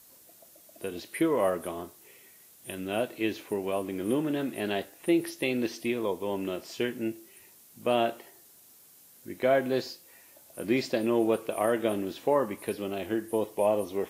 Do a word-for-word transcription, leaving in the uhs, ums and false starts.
that is pure argon, and that is for welding aluminum, and I think stainless steel, although I'm not certain. But regardless, at least I know what the argon was for, because when I heard both bottles were